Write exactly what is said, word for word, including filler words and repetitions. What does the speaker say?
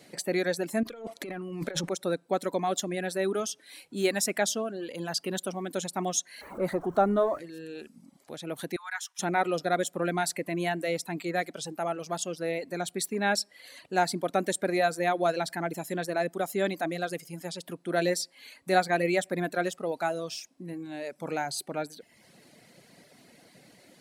exteriores del centro tienen un presupuesto de cuatro coma ocho millones de euros y en ese caso, en las que en estos momentos estamos ejecutando, el, pues el objetivo era subsanar los graves problemas que tenían de estanqueidad que presentaban los vasos de, de las piscinas, las importantes pérdidas de agua de las canalizaciones de la depuración y también las deficiencias estructurales de las galerías perimetrales provocados en, eh, por las... Por las